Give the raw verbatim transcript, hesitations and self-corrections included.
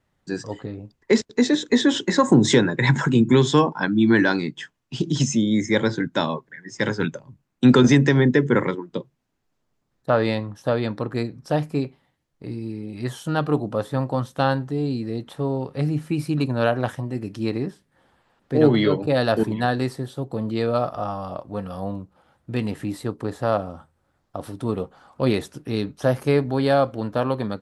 Ok. Es- eso, es- eso, es- eso funciona, creo, porque incluso a mí me lo han hecho. Y sí, sí ha resultado, creo, sí ha resultado. Inconscientemente, pero resultó. Está bien, está bien, porque sabes que eh, es una preocupación constante y de hecho es difícil ignorar a la gente que quieres, pero creo Obvio, que a la obvio. final es eso conlleva a, bueno, a un beneficio pues a, a futuro. Oye, est- eh, ¿sabes qué? Voy a apuntar lo que me